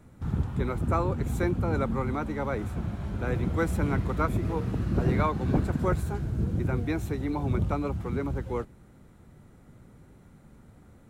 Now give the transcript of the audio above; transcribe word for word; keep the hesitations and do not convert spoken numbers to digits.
que no ha estado exenta de la problemática país. La delincuencia, el narcotráfico ha llegado con mucha fuerza y también seguimos aumentando los problemas de cobertura.